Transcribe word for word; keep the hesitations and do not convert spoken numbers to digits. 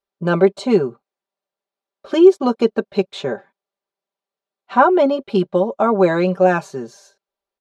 Number two. Please look at the picture. How many people are wearing glasses?